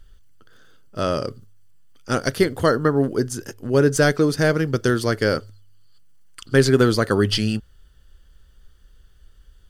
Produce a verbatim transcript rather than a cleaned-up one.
uh, I, I can't quite remember what exactly was happening, but there's like a, basically there was like a regime